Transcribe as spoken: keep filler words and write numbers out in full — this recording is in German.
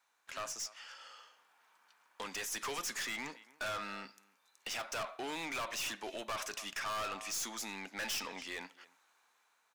Classes. Und jetzt die Kurve zu kriegen, ähm, ich habe da unglaublich viel beobachtet, wie Karl und wie Susan mit Menschen umgehen.